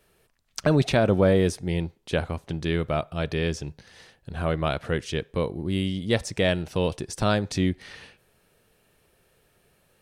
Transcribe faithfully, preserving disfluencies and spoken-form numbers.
And we chatted away, as me and Jack often do, about ideas and, and how we might approach it. But we yet again thought it's time to